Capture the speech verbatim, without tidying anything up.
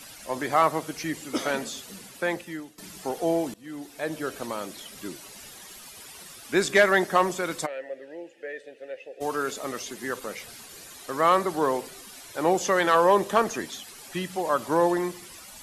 On behalf of the Chiefs of Defence, thank you for all you and your commands do. This gathering comes at a time when the rules-based international order is under severe pressure. Around the world, and also in our own countries, people are growing